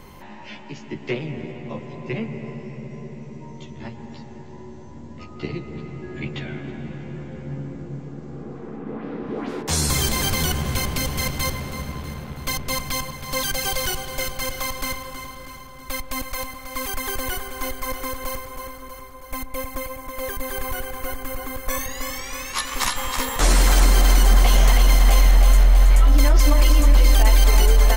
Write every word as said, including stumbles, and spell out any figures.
Is the day of the dead. Tonight, the dead return. You know, smoking is disrespectful.